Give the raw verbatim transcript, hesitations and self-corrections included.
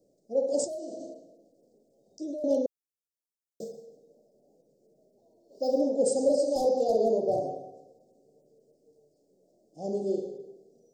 र कसरी किलोमा कानुनको संरचनाहरू तयार गर्नुपर्ने हामीले